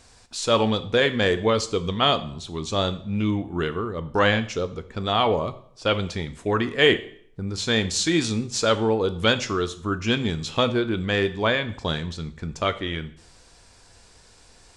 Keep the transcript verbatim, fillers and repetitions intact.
settlement they made west of the mountains was on New River, a branch of the Kanawha, seventeen forty-eight. In the same season, several adventurous Virginians hunted and made land claims in Kentucky and